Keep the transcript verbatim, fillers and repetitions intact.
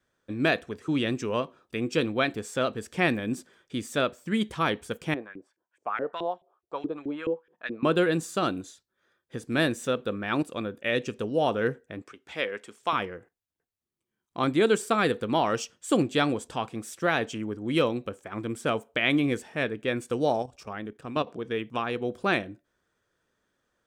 met with Hu Yanzhuo, Ling Zhen went to set up his cannons. He set up three types of cannons: Fireball, Golden Wheel, and Mother and Sons. His men set up the mounts on the edge of the water and prepared to fire. On the other side of the marsh, Song Jiang was talking strategy with Wu Yong, but found himself banging his head against the wall, trying to come up with a viable plan.